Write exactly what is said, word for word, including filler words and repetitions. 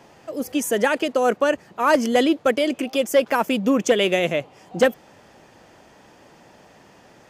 उसकी सजा के तौर पर आज ललित पटेल क्रिकेट से काफ़ी दूर चले गए हैं। जब